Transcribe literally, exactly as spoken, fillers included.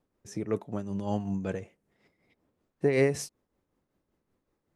decirlo como en un hombre. Es